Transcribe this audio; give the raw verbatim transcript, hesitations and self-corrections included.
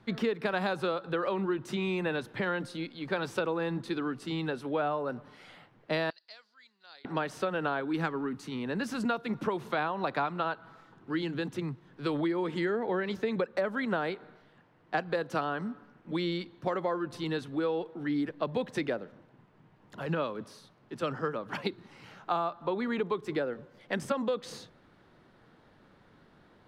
Every kid kind of has a, their own routine, and as parents, you, you kind of settle into the routine as well. And, and every night, my son and I, we have a routine. And this is nothing profound, like I'm not reinventing the wheel here or anything, but every night at bedtime, we, part of our routine is we'll read a book together. I know, it's, it's unheard of, right? Uh, but we read a book together. And some books